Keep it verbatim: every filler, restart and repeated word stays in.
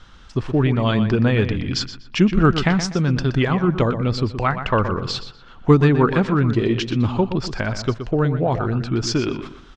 the forty-nine Danaides, Jupiter cast them into the outer darkness of Black Tartarus, where they were ever engaged in the hopeless task of pouring water into a sieve.